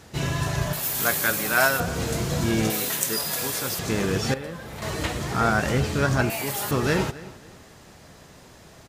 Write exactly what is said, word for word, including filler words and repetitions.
la calidad y de pupusas que desee. Ah, esto es al gusto de